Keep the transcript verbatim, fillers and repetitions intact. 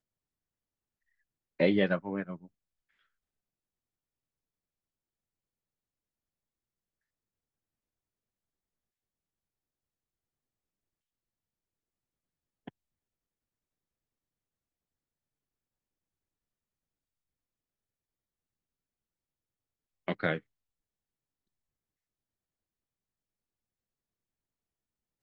Aí era bom, era bom. Ok.